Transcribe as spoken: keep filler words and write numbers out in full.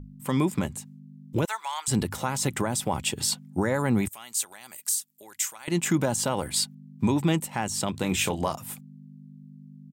from Movement. Whether mom's into classic dress watches, rare and refined ceramics, or tried and true bestsellers, Movement has something she'll love.